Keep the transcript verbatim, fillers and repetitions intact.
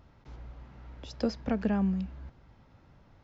что с программой